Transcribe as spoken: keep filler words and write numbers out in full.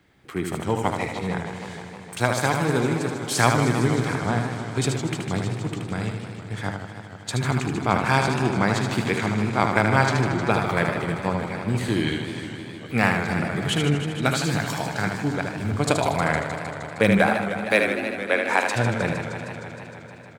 prefrontal cortex เนี่ยself monitoring self monitoring ถามว่าเฮ้ยฉันพูดถูกไหมฉันพูดถูกไหมนะครับฉันทำถูกหรือเปล่าถ้าฉันถูกไหมฉันผิดไปคำนึงหรือเปล่าแกรมมาฉันถูกหรือเปล่าอะไรแบบนี้เป็นต้นนะครับนี่คืองานทำแบบนี้เพราะฉะนั้นลักษณะของการพูดแบบนี้มันก็จะออกมาเป็นแบบเป็นเป็น pattern เป็น